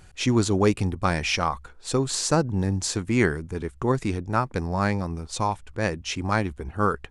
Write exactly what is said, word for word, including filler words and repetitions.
She was awakened by a shock, so sudden and severe that if Dorothy had not been lying on the soft bed she might have been hurt.